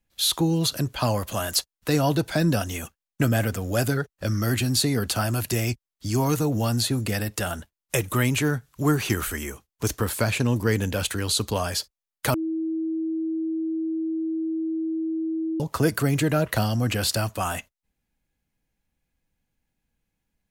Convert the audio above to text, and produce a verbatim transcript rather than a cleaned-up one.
Schools and power plants, they all depend on you. No matter the weather, emergency, or time of day, you're the ones who get it done. At Grainger, we're here for you with professional-grade industrial supplies. Come click Grainger dot com or just stop by.